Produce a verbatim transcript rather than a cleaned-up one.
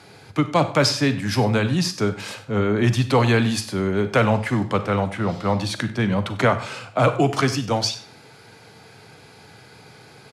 On ne peut pas passer du journaliste, euh, éditorialiste, euh, talentueux ou pas talentueux, on peut en discuter, mais en tout cas, à, au présidentiel.